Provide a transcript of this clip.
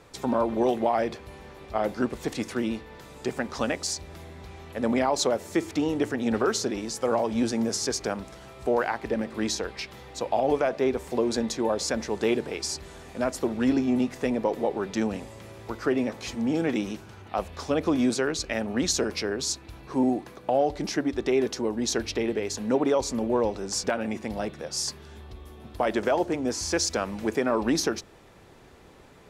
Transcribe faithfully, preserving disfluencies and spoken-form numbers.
from our worldwide uh, group of fifty-three different clinics. And then we also have fifteen different universities that are all using this system for academic research. So all of that data flows into our central database. And that's the really unique thing about what we're doing. We're creating a community of clinical users and researchers who all contribute the data to a research database, and nobody else in the world has done anything like this. By developing this system within our research